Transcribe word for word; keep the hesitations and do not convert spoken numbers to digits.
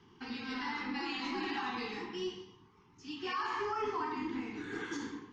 ये कहना है कि क्या क्यों इम्पोर्टेंट है।